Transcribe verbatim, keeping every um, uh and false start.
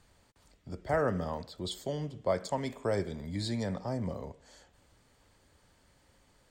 The Paramount was formed by Tommy Craven using an I M O.